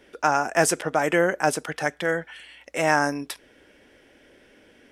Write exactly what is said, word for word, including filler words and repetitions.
uh, as a provider, as a protector, and